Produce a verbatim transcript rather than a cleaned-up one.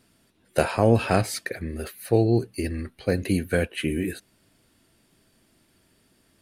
The hull husk and the full in plenty virtue is